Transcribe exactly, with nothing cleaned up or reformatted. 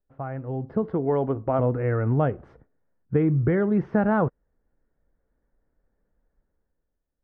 Fine old tilt-a-whirl with bottled air and lights. They barely set out